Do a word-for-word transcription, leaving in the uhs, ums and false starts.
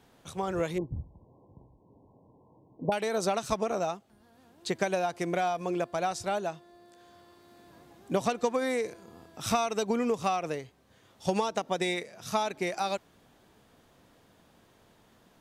رحمان رحیم دا ډیره زړه خبره ده چې کله دا کیمره موږ له په لاس راله نو خلکو به وي ښار د ګلونو ښار دی خو ما ته په دې ښار کې هغه